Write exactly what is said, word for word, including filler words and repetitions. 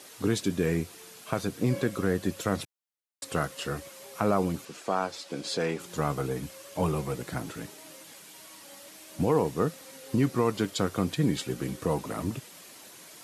Greece today has an integrated transport structure, allowing for fast and safe traveling all over the country. Moreover, new projects are continuously being programmed